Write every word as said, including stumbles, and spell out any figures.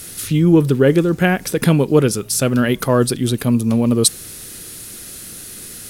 few of the regular packs that come with, what is it, seven or eight cards that usually comes in the one of those.